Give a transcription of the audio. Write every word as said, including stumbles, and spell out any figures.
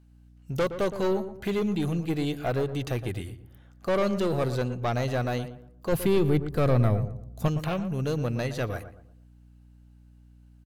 दत्तखौ film दिहुनगिरि आरो दिथागिरि करण जौहरजों बानायजानाय कॉफी विद करणआव खनथाम नुनो मोननाय जाबाय।